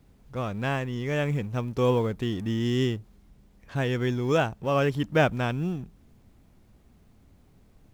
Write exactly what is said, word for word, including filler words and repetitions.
ก่อนหน้านี้ก็ยังเห็นทำตัวปกติดีใครจะไปรู้ล่ะว่าเขาจะคิดแบบนั้น